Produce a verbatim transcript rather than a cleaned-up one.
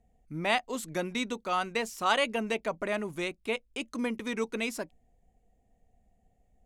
ਮੈਂ ਉਸ ਗੰਦੀ ਦੁਕਾਨ ਦੇ ਸਾਰੇ ਗੰਦੇ ਕੱਪੜਿਆਂ ਨੂੰ ਵੇਖ ਕੇ ਇੱਕ ਮਿੰਟ ਵੀ ਰੁਕ ਨਹੀਂ ਸਕਿਆ।